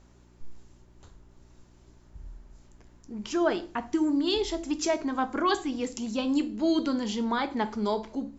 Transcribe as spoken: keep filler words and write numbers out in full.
джой а ты умеешь отвечать на вопросы если я не буду нажимать на кнопку